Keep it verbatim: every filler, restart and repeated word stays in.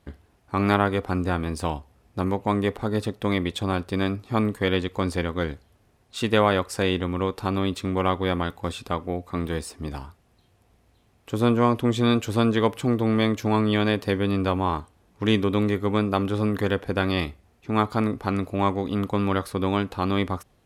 악랄하게 반대하면서 남북관계 파괴 책동에 미쳐 날뛰는 현 괴뢰집권 세력을 시대와 역사의 이름으로 단호히 징벌하고야 말 것이라고 강조했습니다. 조선중앙통신은 조선직업총동맹 중앙위원회 대변인 담화 우리 노동계급은 남조선 괴뢰패당의 흉악한 반공화국 인권모략 소동을 단호히 박